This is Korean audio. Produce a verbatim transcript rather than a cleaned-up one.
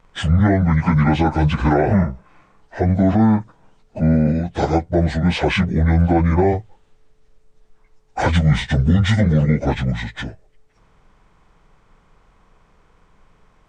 중요한 거니까 네가 잘 간직해라. 응. 한 거를 그 다락방송에 사십오 년간이나 가지고 있었죠. 뭔지도 모르고 가지고 있었죠.